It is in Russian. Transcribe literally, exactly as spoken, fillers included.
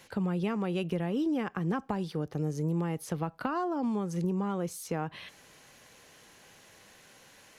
Моя, моя героиня, она поет, она занимается вокалом, занималась